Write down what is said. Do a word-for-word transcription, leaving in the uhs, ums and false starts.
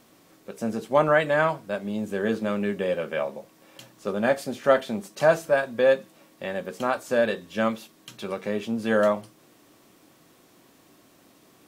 But since it's one right now, that means there is no new data available. So the next instructions test that bit, and if it's not set, it jumps to location zero.